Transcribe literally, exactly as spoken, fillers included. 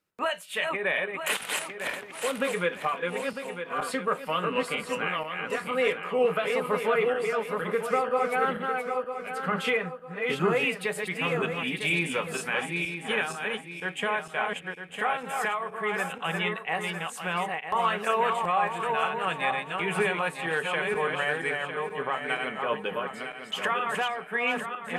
Let's check it out. One thing of it, Pop, a super fun looking snack. Definitely a cool vessel for flavors. Pretty good smell going on. It's crunchy and these just become the B Gs of the snack. You know, they're strong sour cream and onion-esque smell. Oh, I know a chive is not an onion. Usually, unless you're a Chef Gordon Ramsay, you're probably not going to build difference. Strong sour cream.